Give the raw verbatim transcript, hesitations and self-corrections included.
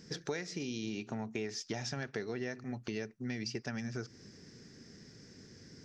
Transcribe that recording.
después y como que es- ya se me pegó, ya como que ya me vicié también esas.